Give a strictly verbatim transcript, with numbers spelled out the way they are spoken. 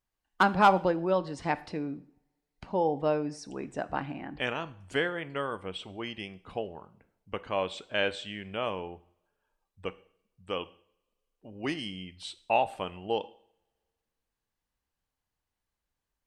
I probably will just have to pull those weeds up by hand. And I'm very nervous weeding corn because, as you know, the the weeds often look